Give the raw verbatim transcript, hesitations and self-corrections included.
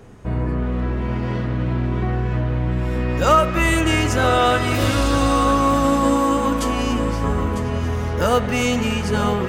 The Billy's on you, Jesus. The Billy's on you.